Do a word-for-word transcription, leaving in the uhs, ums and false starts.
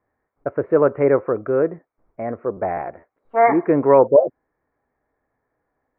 a facilitator for good and for bad. Sure. You can grow both.